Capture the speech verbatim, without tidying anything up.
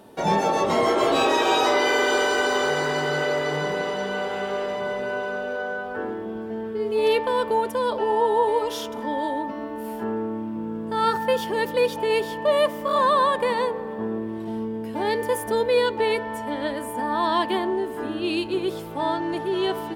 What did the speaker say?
Lieber guter Urstrumpf, darf ich höflich dich befragen? Könntest du mir bitte sagen, wie ich von hier